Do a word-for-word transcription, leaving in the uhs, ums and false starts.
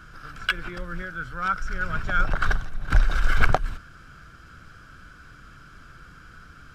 I'm just going to be over here. There's rocks here. Watch out.